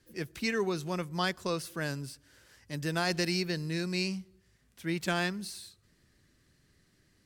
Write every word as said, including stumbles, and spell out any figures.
If Peter was one of my close friends and denied that he even knew me three times,